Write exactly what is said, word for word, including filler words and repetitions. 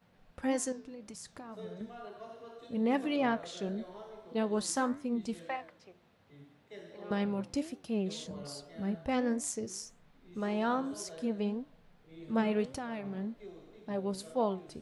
presently discover in every action there was something defective in my mortifications, my penances, my almsgiving, my retirement. I was faulty.